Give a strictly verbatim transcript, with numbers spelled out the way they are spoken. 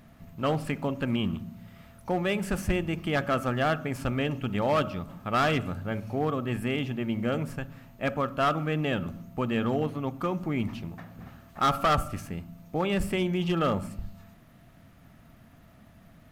Não se contamine. Convença-se de que agasalhar pensamento de ódio, raiva, rancor ou desejo de vingança é portar um veneno poderoso no campo íntimo. Afaste-se. Ponha-se em vigilância.